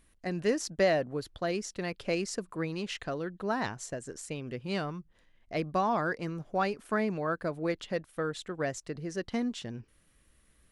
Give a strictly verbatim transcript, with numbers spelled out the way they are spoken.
and this bed was placed in a case of greenish-colored glass, as it seemed to him, a bar in the white framework of which had first arrested his attention.